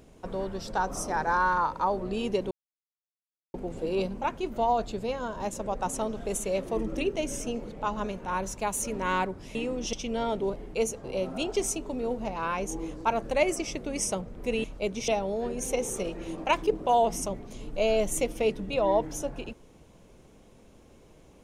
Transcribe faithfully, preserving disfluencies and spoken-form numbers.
do Estado do Ceará, ao líder do governo, para que vote, venha essa votação do P C E. Foram trinta e cinco parlamentares que assinaram e destinando vinte e cinco mil reais para três instituições, C R I, D G E um e C C, para que possam é, ser feito biópsia